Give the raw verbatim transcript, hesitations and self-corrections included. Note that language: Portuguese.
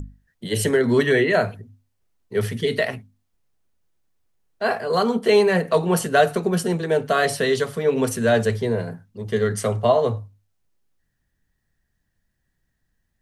E esse mergulho aí, ó, eu fiquei até. Ah, lá não tem, né? Algumas cidades estão começando a implementar isso aí. Já fui em algumas cidades aqui na, no interior de São Paulo.